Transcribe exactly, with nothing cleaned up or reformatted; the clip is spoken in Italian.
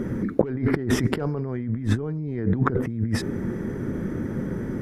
quelli che si chiamano i bisogni educativi